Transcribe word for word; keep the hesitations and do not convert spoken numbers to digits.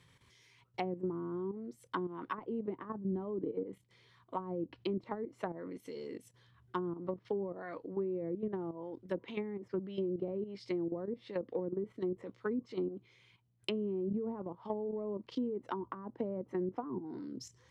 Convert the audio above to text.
as moms. Um, I even, I've noticed, like, in church services, um, before where, you know, the parents would be engaged in worship or listening to preaching, and you have a whole row of kids on iPads and phones.